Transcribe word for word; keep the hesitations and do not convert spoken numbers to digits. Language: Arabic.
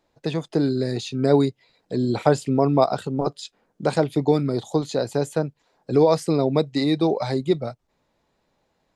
انت شفت الشناوي الحارس المرمى اخر ماتش دخل في جون ما يدخلش اساسا، اللي هو اصلا لو مد ايده هيجيبها.